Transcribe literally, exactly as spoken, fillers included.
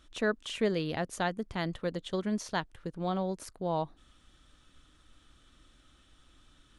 chirped shrilly outside the tent where the children slept with one old squaw.